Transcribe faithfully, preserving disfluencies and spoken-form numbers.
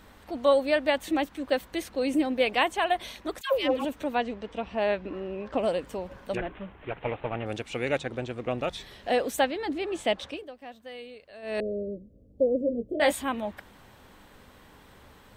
bo uwielbia trzymać piłkę w pysku i z nią biegać, ale no kto wie, może wprowadziłby trochę kolorytu do jak, meczu. Jak to losowanie będzie przebiegać? Jak będzie wyglądać? Ustawimy dwie miseczki, do każdej położymy tyle samo